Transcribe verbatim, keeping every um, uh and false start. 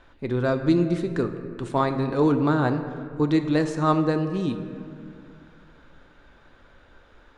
It would have been difficult to find an old man who did less harm than he.